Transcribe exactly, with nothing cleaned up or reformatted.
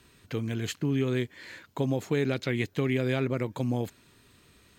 En el estudio de cómo fue la trayectoria de Álvaro como